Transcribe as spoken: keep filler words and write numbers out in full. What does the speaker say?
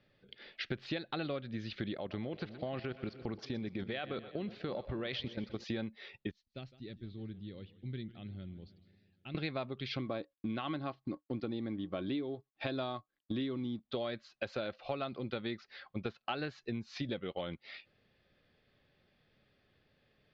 Speziell alle Leute, die sich für die Automotive-Branche, für das produzierende Gewerbe und für Operations interessieren, ist das die Episode, die ihr euch unbedingt anhören müsst. André war wirklich schon bei namenhaften Unternehmen wie Valeo, Heller, Leonie, Deutz, S A F Holland unterwegs und das alles in C-Level-Rollen.